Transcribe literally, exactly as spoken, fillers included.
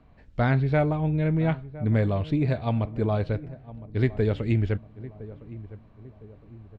pään sisällä ongelmia, niin meillä on siihen ammattilaiset. Ja sitten jos on ihmisen